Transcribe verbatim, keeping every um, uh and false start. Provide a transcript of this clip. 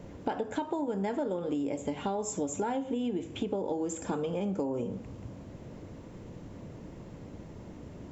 But the couple were never lonely, as their house was lively with people always coming and going.